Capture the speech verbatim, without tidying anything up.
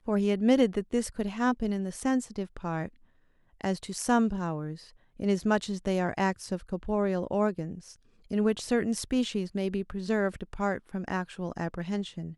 for he admitted that this could happen in the sensitive part, as to some powers, inasmuch as they are acts of corporeal organs, in which certain species may be preserved apart from actual apprehension.